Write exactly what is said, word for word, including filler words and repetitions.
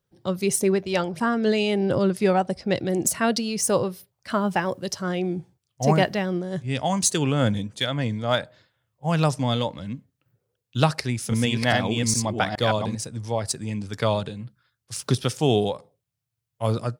obviously with the young family and all of your other commitments, how do you sort of carve out the time to I, get down there? Yeah, I'm still learning. Do you know what I mean? Like, I love my allotment. Luckily for me now, in my back garden, it's at the right at the end of the garden. Because before, I, was, I